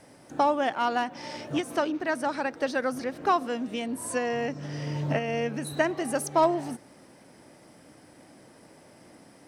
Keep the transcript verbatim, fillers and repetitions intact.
Ale jest to impreza o charakterze rozrywkowym, więc występy zespołów